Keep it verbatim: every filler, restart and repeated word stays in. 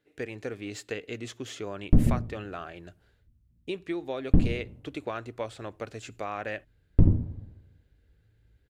per interviste e discussioni fatte online. In più voglio che tutti quanti possano partecipare